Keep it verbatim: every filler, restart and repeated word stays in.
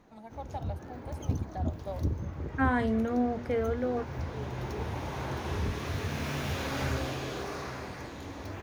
Vamos a cortar las puntas y me quitaron todo. Ay, no, qué dolor.